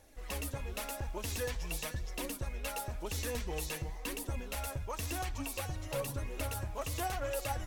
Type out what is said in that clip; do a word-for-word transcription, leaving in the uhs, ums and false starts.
Bó ṣe jù bó ṣe bọ̀ bó ṣe jù bó ṣe rè bàdí.